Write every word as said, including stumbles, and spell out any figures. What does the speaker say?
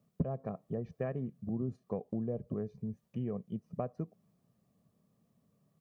Praka jaisteari buruzko ulertu ez nizkion hitz batzuk